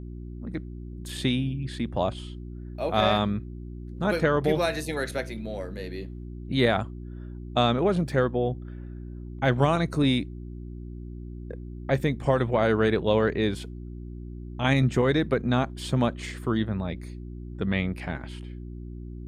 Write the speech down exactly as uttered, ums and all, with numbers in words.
like a C, C plus. Okay. Um, not but terrible. People I just think were expecting more, maybe. Yeah. Um, it wasn't terrible. Ironically, I think part of why I rate it lower is I enjoyed it, but not so much for even like the main cast.